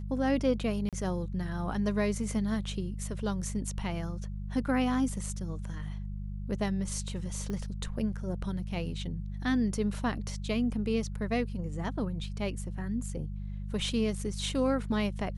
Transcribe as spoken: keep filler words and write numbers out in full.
Although dear Jane is old now, and the roses in her cheeks have long since paled, her grey eyes are still there, with their mischievous little twinkle upon occasion, and, in fact, Jane can be as provoking as ever when she takes a fancy, for she is as sure of my affection